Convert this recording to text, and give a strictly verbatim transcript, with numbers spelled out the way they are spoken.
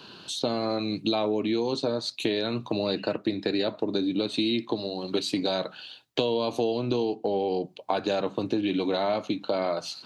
tan laboriosas, que eran como de carpintería, por decirlo así, como investigar todo a fondo o hallar fuentes bibliográficas,